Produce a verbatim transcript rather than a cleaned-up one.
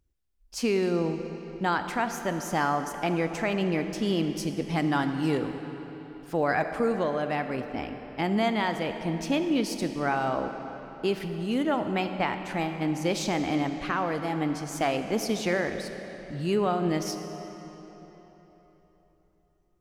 to not trust themselves, and you're training your team to depend on you for approval of everything. And then as it continues to grow, if you don't make that transition and empower them and to say, this is yours, you own this